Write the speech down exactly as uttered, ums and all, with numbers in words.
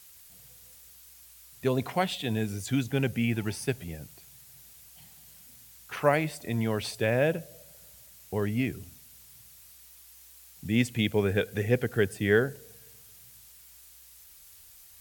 The only question is, is who's going to be the recipient? Christ in your stead or you? These people, the, the hypocrites here,